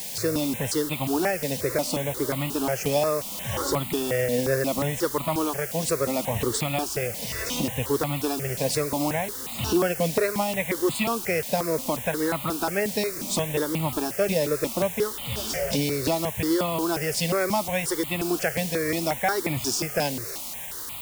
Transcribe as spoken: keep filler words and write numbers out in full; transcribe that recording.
comunal, que en este caso lógicamente nos ha ayudado porque desde la provincia aportamos los recursos, pero la construcción la hace este, justamente la administración comunal. Y bueno, con tres más en ejecución que estamos por terminar prontamente, son de la misma operatoria, del lote propio, y ya nos pidió unas diecinueve más porque dice que tiene mucha gente viviendo acá y que necesitan